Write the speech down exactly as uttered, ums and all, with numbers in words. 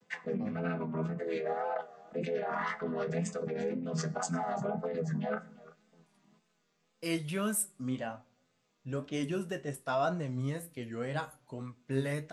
Pues no me la profe que diga de que, ah, como es esto, que no sepas nada para poder enseñar. Ellos, mira, lo que ellos detestaban de mí es que yo era completamente